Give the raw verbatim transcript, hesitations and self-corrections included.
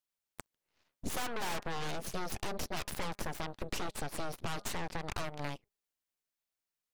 Some libraries use internet filters on computers used by children only.